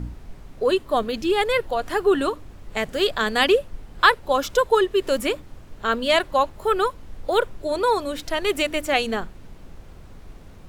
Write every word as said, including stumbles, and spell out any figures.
ওই কমেডিয়ানের কথাগুলো এতই আনাড়ি আর কষ্টকল্পিত যে আমি আর কক্ষনো ওর কোনো অনুষ্ঠানে যেতে চাই না।